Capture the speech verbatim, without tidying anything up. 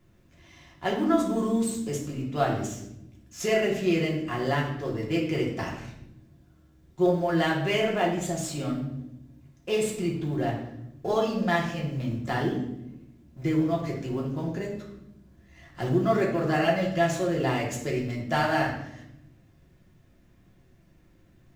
Algunos gurús espirituales se refieren al acto de decretar como la verbalización, escritura o imagen mental de un objetivo en concreto. Algunos recordarán el caso de la experimentada